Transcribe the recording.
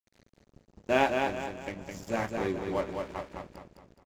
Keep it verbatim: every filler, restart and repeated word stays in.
That is exactly what what happened.